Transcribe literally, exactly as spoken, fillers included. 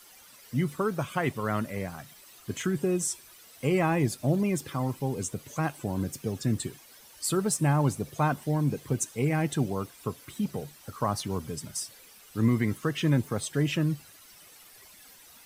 You've heard the hype around A I. The truth is, A I is only as powerful as the platform it's built into. ServiceNow is the platform that puts A I to work for people across your business, removing friction and frustration,